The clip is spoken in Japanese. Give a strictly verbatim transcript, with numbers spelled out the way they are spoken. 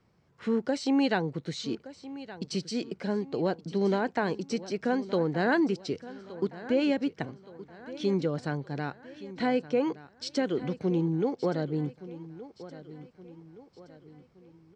風化しみらんぐとし一時関東はどうなたん一時関東並んでちうってやびたん金城さんから体験ちちゃるろくにんのわらびん